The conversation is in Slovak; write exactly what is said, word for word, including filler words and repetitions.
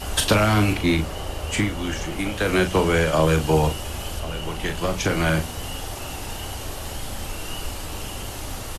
stránky, či už internetové, alebo, alebo tie tlačené.